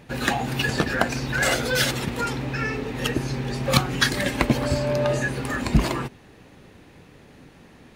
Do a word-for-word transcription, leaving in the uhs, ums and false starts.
Call this address. This is Bobby Santos. This is the person.